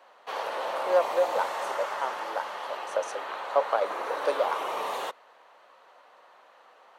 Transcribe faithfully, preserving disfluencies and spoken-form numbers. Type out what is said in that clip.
เคลือบเรื่องหลักศีลธรรมหลักของศาสนาเข้าไปอยู่ยกตัวอย่าง